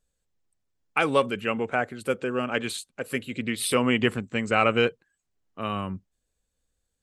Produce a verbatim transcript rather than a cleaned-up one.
I love the jumbo package that they run. I just, I think you could do so many different things out of it. Um,